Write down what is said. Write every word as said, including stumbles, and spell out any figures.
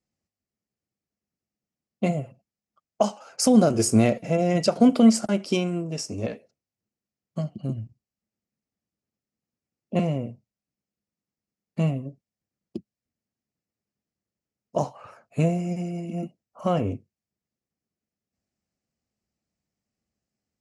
ええ。あ、そうなんですね。へえ、じゃ、ほんとに最近ですね。うんうん。ええ。ええ。あ、へえ、はい。